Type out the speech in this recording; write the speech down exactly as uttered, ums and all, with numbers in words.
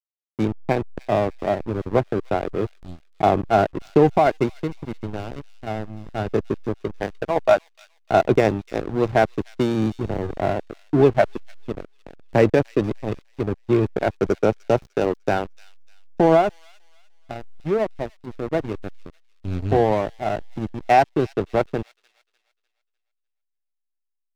the intent of uh, you know the Russian side is. Mm. Um, uh, so far, they seem to be denying um, uh, that this was intentional, but uh, again, uh, we'll have to see. You know, uh, we'll have to you know digest the uh, you know news after the dust, dust settles down. For us, uh, Europe has is already adjusted mm-hmm. for uh, the, the absence of Russian